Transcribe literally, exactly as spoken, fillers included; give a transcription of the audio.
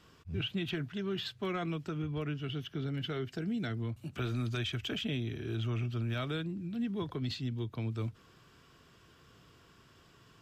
Już niecierpliwość spora, no te wybory troszeczkę zamieszały w terminach, bo prezydent zdaje się wcześniej złożył ten wniosek, ale no nie było komisji, nie było komu to